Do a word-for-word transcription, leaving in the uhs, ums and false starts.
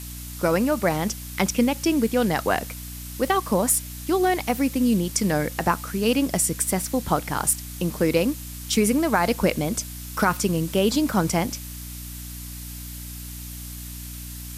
growing your brand, and connecting with your network. With our course, you'll learn everything you need to know about creating a successful podcast, including choosing the right equipment, crafting engaging content,